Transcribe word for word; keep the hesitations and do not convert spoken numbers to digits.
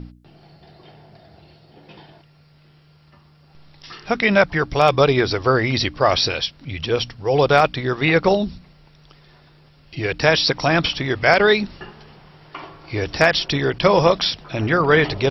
Hooking up your plow buddy is a very easy process. You just roll it out to your vehicle, you attach the clamps to your battery, you attach to your tow hooks, and you're ready to get